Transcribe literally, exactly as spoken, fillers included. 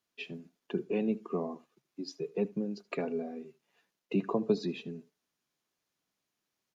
To any graph is the Edmonds-Gallai decomposition.